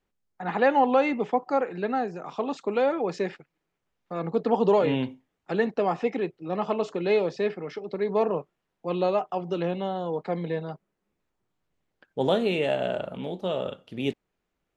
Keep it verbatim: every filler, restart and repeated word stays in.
انا حاليا والله بفكر ان انا إذا اخلص كليه واسافر. فانا كنت باخد رايك، امم. هل انت مع فكره ان انا اخلص كليه واسافر واشق طريق بره، ولا لا افضل هنا واكمل هنا؟ والله آه، نقطة كبيرة.